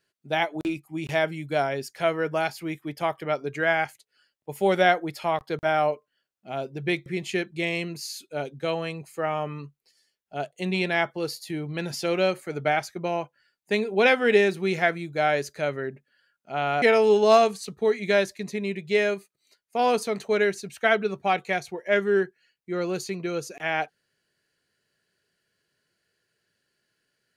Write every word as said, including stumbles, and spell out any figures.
That week, we have you guys covered. Last week, we talked about the draft. Before that, we talked about uh, the big championship games uh, going from uh, Indianapolis to Minnesota for the basketball thing. Whatever it is, we have you guys covered. Uh, get a little love, support you guys continue to give. Follow us on Twitter. Subscribe to the podcast wherever you're listening to us at.